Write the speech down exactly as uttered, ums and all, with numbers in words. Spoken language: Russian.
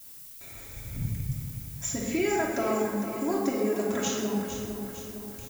София ротала, вот и лето прошло.